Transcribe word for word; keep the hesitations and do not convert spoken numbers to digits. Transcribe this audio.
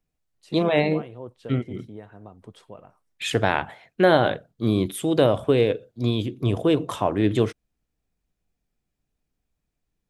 其实租因为完以后整体嗯。体验还蛮不错的。是吧？那你租的会，你你会考虑就是